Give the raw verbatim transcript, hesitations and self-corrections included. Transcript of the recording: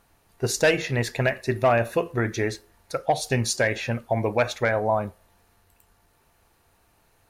The station is connected via footbridges to Austin Station on the West Rail Line.